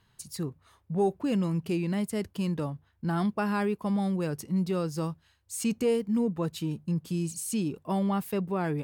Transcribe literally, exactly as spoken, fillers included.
Tito bụ Okwueno nke United Kingdom na mpaghara Commonwealth ndị ọzọ site n'ụbọchị nke isii ọnwa Febụwarị